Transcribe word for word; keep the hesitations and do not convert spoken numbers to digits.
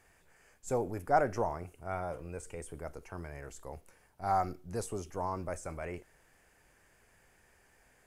So we've got a drawing. Uh, in this case, we've got the Terminator skull. Um, this was drawn by somebody.